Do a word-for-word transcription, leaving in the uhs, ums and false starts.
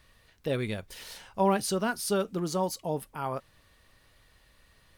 There we go. All right, so that's uh, the results of our